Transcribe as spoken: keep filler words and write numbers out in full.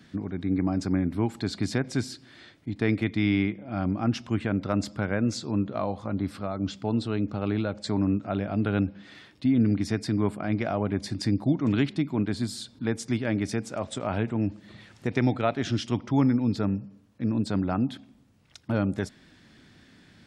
oder den gemeinsamen Entwurf des Gesetzes. Ich denke, die ähm, Ansprüche an Transparenz und auch an die Fragen Sponsoring, Parallelaktionen und alle anderen, die in dem Gesetzentwurf eingearbeitet sind, sind gut und richtig. Und es ist letztlich ein Gesetz auch zur Erhaltung der demokratischen Strukturen in unserem, in unserem Land. Ähm, das